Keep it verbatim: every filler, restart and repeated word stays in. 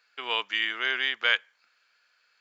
it will be really bad